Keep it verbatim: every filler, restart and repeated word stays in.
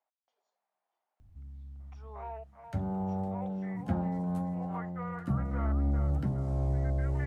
Джой.